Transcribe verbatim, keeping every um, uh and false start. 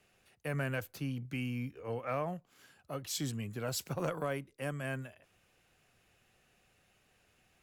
M N F T B O L. Uh, excuse me, did I spell that right? M N